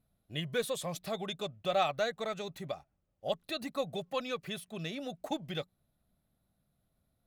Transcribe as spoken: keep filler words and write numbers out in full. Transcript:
ନିବେଶ ସଂସ୍ଥାଗୁଡ଼ିକ ଦ୍ୱାରା ଆଦାୟ କରାଯାଉଥିବା ଅତ୍ୟଧିକ ଗୋପନୀୟ ଫିସ୍‌କୁ ନେଇ ମୁଁ ଖୁବ୍ ବିରକ୍ତ।